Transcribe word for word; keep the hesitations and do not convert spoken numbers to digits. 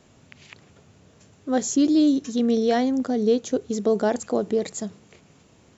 василий емельяненко лечо из болгарского перца